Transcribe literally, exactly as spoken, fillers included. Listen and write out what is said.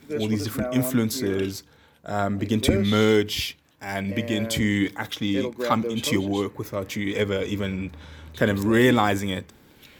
all these different influences um, begin to emerge and begin to actually come into your work without you ever even kind of realizing it.